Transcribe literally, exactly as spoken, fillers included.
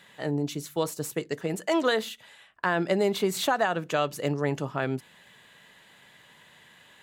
and then she's forced to speak the Queen's English, um, and then she's shut out of jobs and rental homes.